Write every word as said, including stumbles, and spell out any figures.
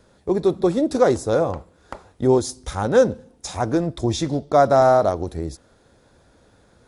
여기 또, 또 힌트가 있어요. 이 단은 작은 도시국가다라고 돼 있어요.